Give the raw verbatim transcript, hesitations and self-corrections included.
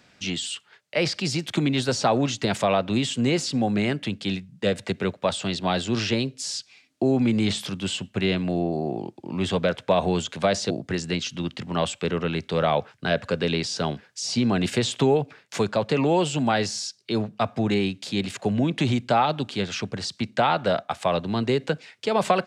disso. É esquisito que o ministro da Saúde tenha falado isso nesse momento em que ele deve ter preocupações mais urgentes. O ministro do Supremo, Luiz Roberto Barroso, que vai ser o presidente do Tribunal Superior Eleitoral na época da eleição, se manifestou, foi cauteloso, mas eu apurei que ele ficou muito irritado, que achou precipitada a fala do Mandetta, que é uma fala